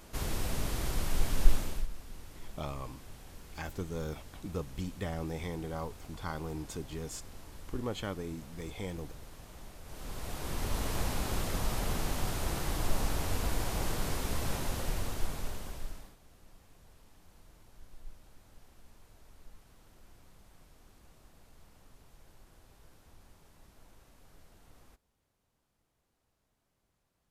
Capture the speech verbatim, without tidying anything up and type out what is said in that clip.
Um, after the the beat down they handed out from Thailand to just pretty much how they, they handled it.